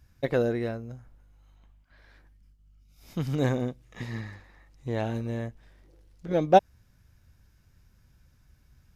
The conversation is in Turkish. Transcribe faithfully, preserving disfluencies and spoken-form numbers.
Ne kadar geldi? Yani bilmiyorum ben